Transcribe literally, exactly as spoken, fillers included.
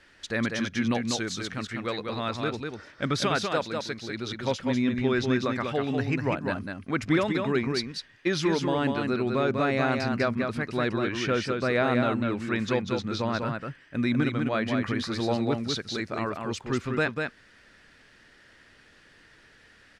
Damages do not serve this country well at the highest level. And besides, doubling sick leave is a cost many employers need like a hole in the head right now. Which, beyond the Greens, is a reminder that although they aren't in government, the fact Labour shows that they are no real friends of business either. And the minimum wage increases along with the sick leave are, of course, proof of that.